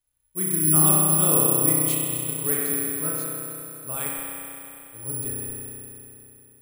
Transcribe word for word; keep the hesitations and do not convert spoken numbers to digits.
We do not know which is the greatest blessing, life or death.